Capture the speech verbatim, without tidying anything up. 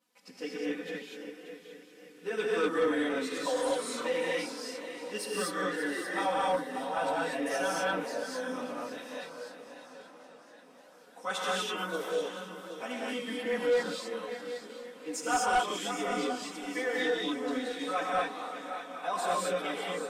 to take a picture. The other program here is called Space. This program is powered by sound effects. Question number four. How do you keep your camera? In stop motion videos, it's very important to use right. I also have a camera.